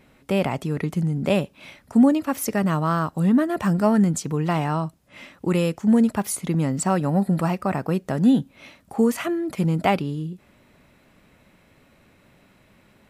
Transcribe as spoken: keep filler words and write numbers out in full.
때 라디오를 듣는데 굿모닝 팝스가 나와 얼마나 반가웠는지 몰라요. 올해 굿모닝 팝스 들으면서 영어 공부할 거라고 했더니 고삼 되는 딸이